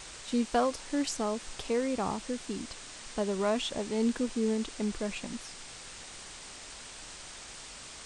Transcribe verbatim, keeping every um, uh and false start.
She felt herself carried off her feet by the rush of incoherent impressions.